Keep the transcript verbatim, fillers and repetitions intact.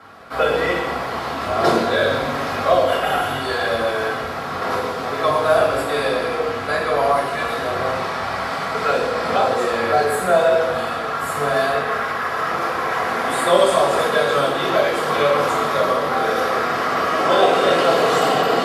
Sinon, on s'en sert qu'à Janvier, avec ce que